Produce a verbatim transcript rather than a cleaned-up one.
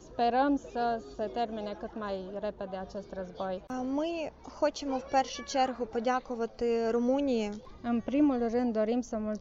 Sperăm să se termine cât mai repede acest război. Ми хочемо в першу чергу подякувати Румунії. În primul rând dorim să mulțumim